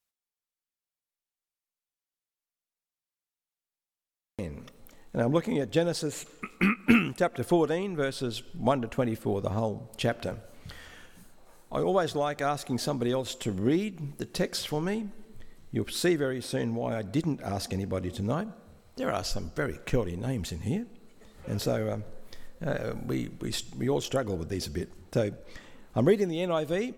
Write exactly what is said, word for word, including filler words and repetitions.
And I'm looking at Genesis chapter fourteen, verses one to twenty-four, the whole chapter. I always like asking somebody else to read the text for me. You'll see very soon why I didn't ask anybody tonight. There are some very curly names in here. And so um, uh, we, we we all struggle with these a bit. So I'm reading the N I V,